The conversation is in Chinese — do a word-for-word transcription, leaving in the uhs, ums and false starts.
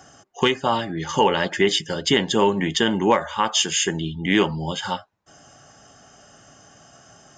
挥发与后来崛起的建州女真努尔哈赤势力屡有摩擦。